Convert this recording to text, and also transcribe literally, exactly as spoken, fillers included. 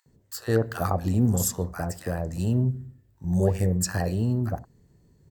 توی قبلی ما صحبت کردیم مهمترین و